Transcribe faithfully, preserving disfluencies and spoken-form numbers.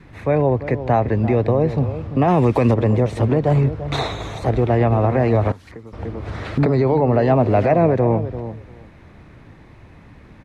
Fuego, que está prendido todo eso. Nada, pues cuando prendió el sopleta y pff, salió la llama barrera y barra. Que me llegó como la llama en la cara, pero